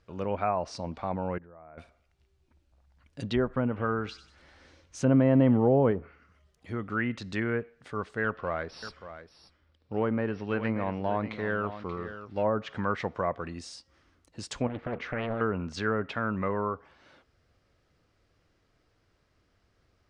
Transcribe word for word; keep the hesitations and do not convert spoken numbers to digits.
a little house on Pomeroy Drive. A dear friend of hers sent a man named Roy who agreed to do it for a fair price. Fair price. Roy made his living made on his lawn living care on lawn for care. large commercial properties. His twenty-foot trailer and zero-turn mower